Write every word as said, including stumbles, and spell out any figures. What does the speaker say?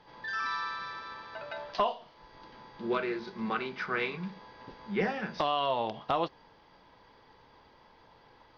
Oh! What is Money Train? Yes. Oh, I was...